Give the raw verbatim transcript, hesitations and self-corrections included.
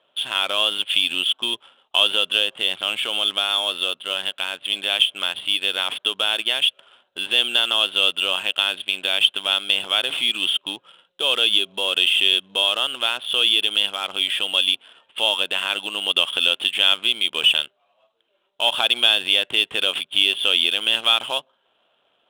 شهرآز فیروزکوه، آزادراه تهران شمال و آزادراه قزوین رشت مسیر رفت و برگشت. ضمناً آزادراه قزوین رشت و محور فیروزکوه دارای بارش باران و سایر محورهای شمالی فاقد هر گونه مداخلات جوی می باشند. آخرین وضعیت ترافیکی سایر محورها: